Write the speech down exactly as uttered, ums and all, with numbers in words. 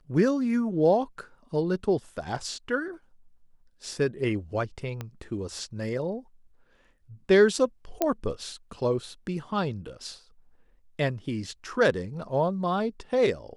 "Will you walk a little faster?" said a whiting to a snail. "There's a porpoise close behind us, and he's treading on my tail."